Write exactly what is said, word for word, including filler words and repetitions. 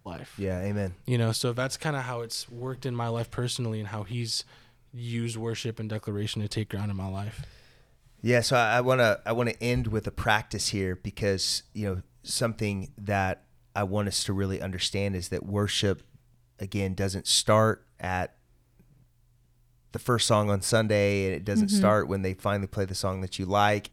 life. Yeah, amen. You know, so that's kind of how it's worked in my life personally, and how he's used worship and declaration to take ground in my life. Yeah, so I want to I want to end with a practice here, because, you know, something that I want us to really understand is that worship, again, doesn't start at the first song on Sunday, and it doesn't mm-hmm. start when they finally play the song that you like.